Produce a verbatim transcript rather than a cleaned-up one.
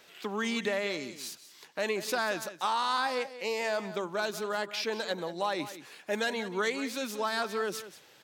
three days. And he says, I am the resurrection and the life. And then he raises Lazarus